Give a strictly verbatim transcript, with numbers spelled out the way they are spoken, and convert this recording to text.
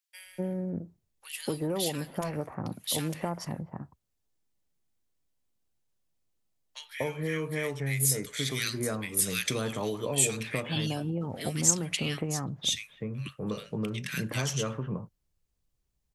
嗯，我觉得我觉得我们需要一个谈，们需要一个谈，我们需要我们需要谈一下。谈一下。OK OK OK OK OK，你每 OK，你次都是这个每次都是这样子，个样子，每每次都来找我说，次都来找我说，哦，我们需要我谈一下。没有，我没有，我没有每次都这样子。行，我们我们你谈，你谈，你要说什么？行，